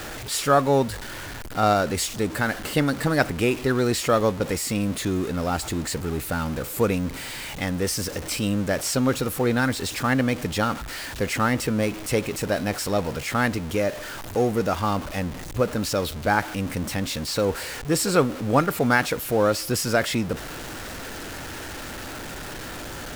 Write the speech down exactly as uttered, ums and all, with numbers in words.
struggled. Uh, they they kind of came coming out the gate. They really struggled, but they seem to in the last two weeks have really found their footing. And this is a team that's similar to the 49ers, is trying to make the jump. They're trying to make take it to that next level. They're trying to get over the hump and put themselves back in contention. So this is a wonderful matchup for us. This is actually the